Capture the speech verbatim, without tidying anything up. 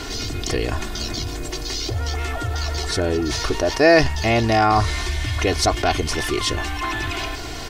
There. So put that there, and now get sucked back into the future.